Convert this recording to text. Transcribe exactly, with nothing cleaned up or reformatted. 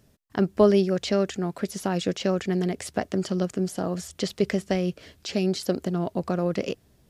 and bully your children or criticise your children and then expect them to love themselves just because they changed something or, or got older. It,